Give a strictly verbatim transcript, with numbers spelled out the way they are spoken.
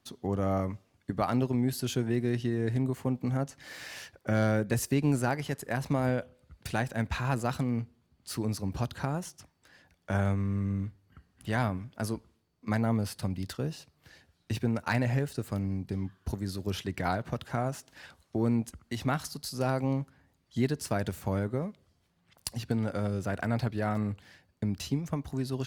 oder über andere mystische Wege hier hingefunden hat. Äh, deswegen sage ich jetzt erstmal vielleicht ein paar Sachen zu unserem Podcast. Ähm, ja, also mein Name ist Tom Dietrich. Ich bin eine Hälfte von dem Provisorisch Legal Podcast und ich mache sozusagen jede zweite Folge. Ich bin äh, seit anderthalb Jahren im Team vom Provisorisch